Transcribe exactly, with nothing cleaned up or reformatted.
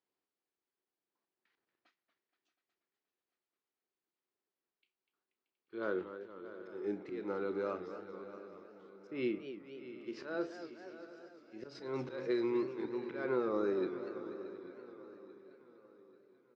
Claro, entiendo a lo que vas. Sí, quizás, quizás en un, tra- en, en un plano de,